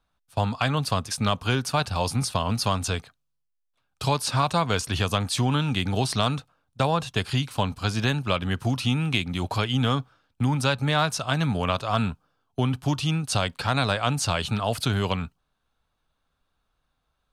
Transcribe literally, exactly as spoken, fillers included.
vom einundzwanzigsten April zweitausendzweiundzwanzig. Trotz harter westlicher Sanktionen gegen Russland dauert der Krieg von Präsident Wladimir Putin gegen die Ukraine nun seit mehr als einem Monat an und Putin zeigt keinerlei Anzeichen aufzuhören.